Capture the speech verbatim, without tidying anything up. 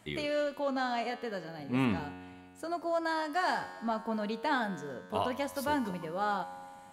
っていうコーナーやってたじゃないですか、うん、そのコーナーが、まあ、このリターンズポッドキャスト番組では